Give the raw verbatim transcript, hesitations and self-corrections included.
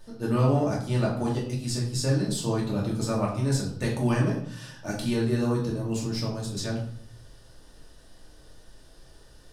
De nuevo, aquí en la Polla equis equis ele, soy Tonatiuh Quesada Martínez, el T Q M. Aquí el día de hoy tenemos un show muy especial.